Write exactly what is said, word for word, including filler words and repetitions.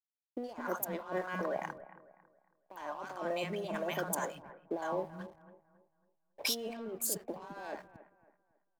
พี่อยากเข้าใจมากๆเลยอะแต่ว่าตอนนี้พี่ยังไม่เข้าใจแล้วพี่แค่รู้สึกว่า